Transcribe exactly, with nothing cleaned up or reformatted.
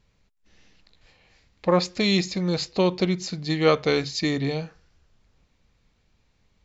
простые истины сто тридцать девятая серия